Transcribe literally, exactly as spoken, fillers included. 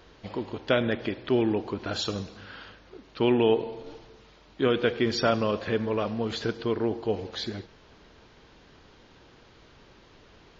kun tännekin tullut, kun tässä on tullut joitakin sanoo, että hei, me ollaan muistettu rukouksia.